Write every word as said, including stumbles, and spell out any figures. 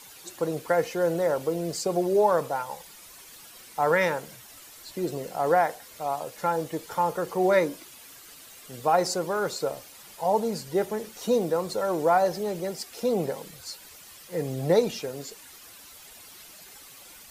Just putting pressure in there, bringing civil war about. Iran, excuse me, Iraq, uh, trying to conquer Kuwait, and vice versa. All these different kingdoms are rising against kingdoms, and nations